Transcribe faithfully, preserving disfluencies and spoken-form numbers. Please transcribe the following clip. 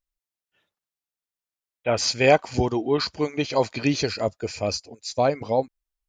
Das Werk wurde ursprünglich auf Griechisch abgefasst und zwar im Raum